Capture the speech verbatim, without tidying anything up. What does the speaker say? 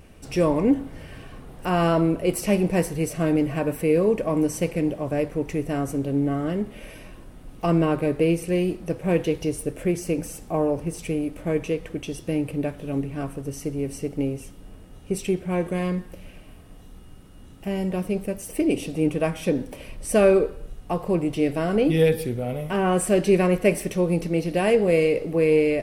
John. Um, it's taking place at his home in Haberfield on the second of April two thousand nine. I'm Margot Beasley. The project is the Precincts Oral History Project, which is being conducted on behalf of the City of Sydney's history program. And I think that's the finish of the introduction. So I'll call you Giovanni. Yeah, Giovanni. Uh, so Giovanni, thanks for talking to me today. We're, we're